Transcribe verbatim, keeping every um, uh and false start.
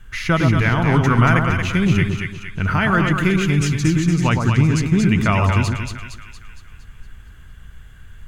shutting down or dramatically changing, and higher education institutions like Virginia's community colleges